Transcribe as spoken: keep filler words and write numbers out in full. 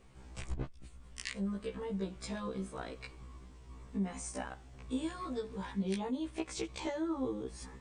And look at my big toe is like messed up. Ew, Johnny, fix your toes.